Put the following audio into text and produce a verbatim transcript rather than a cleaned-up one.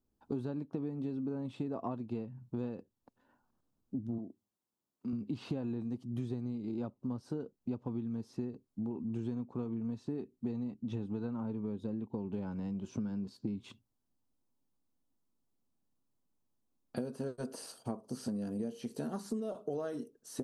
Özellikle beni cezbeden şey de Ar-Ge ve bu ım, iş yerlerindeki düzeni yapması, yapabilmesi, bu düzeni kurabilmesi beni cezbeden ayrı bir özellik oldu yani endüstri mühendisliği için. Evet evet haklısın yani gerçekten. Aslında olay